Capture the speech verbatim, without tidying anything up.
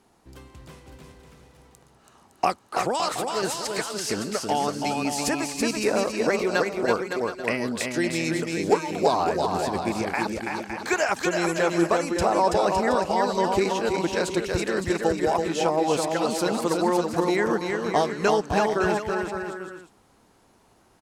Across discussion on the Civic Media Radio Network and streaming worldwide on the Civic Media app. Good afternoon, everybody. Todd Albaugh here on location at the Majestic Theater in beautiful Waukesha, Wisconsin for the world premiere of No Packers